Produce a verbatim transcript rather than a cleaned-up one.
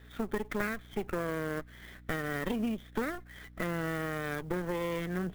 super classico, eh, rivisto, eh, dove non